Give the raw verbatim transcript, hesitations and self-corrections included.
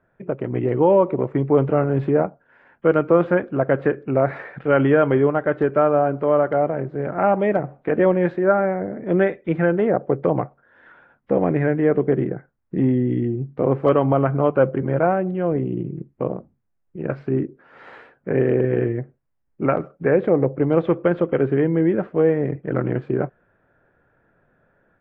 que me llegó, que por fin pude entrar a la universidad. Pero entonces la, cache- la realidad me dio una cachetada en toda la cara y dice, ah, mira, quería universidad en ingeniería, pues toma, toma en ingeniería tú querías. Y todos fueron malas notas el primer año y todo. Y así. Eh, la- de hecho, los primeros suspensos que recibí en mi vida fue en la universidad.